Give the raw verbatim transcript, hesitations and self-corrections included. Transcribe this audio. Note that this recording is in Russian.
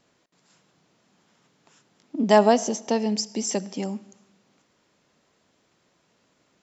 давай составим список дел